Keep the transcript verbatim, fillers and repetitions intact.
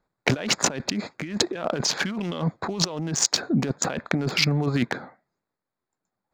Gleichzeitig gilt er als führender Posaunist der zeitgenössischen Musik.